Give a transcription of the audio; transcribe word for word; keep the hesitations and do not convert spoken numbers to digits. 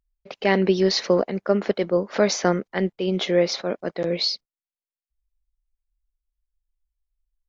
It can be useful and comfortable for some and dangerous for others.